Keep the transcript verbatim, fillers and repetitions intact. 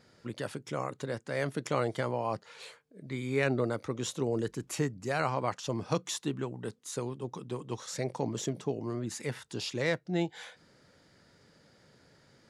Olika förklaringar till detta. En förklaring kan vara att det är ändå när progesteron lite tidigare har varit som högst i blodet. Så då, då, då, sen kommer symptomen med en viss eftersläpning.